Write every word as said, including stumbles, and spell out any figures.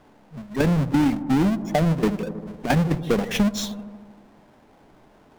When we do founded land introductions,